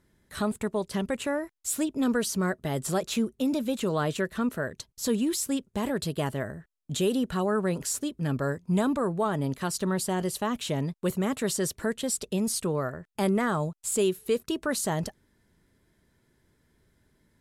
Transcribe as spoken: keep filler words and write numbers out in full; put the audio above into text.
Comfortable temperature? Sleep Number Smart Beds let you individualize your comfort so you sleep better together. J D Power ranks Sleep Number number one in customer satisfaction with mattresses purchased in-store. And now, save fifty percent